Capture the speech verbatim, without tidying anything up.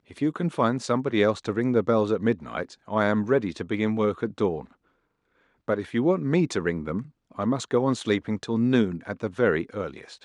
If you can find somebody else to ring the bells at midnight, I am ready to begin work at dawn. But if you want me to ring them, I must go on sleeping till noon at the very earliest.